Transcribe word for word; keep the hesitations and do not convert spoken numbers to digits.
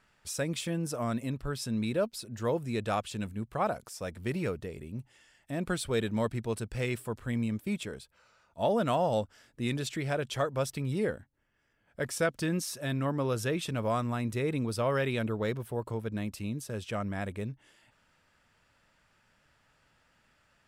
Sanctions on in-person meetups drove the adoption of new products like video dating and persuaded more people to pay for premium features. All in all, the industry had a chart-busting year. Acceptance and normalization of online dating was already underway before COVID nineteen, says John Madigan.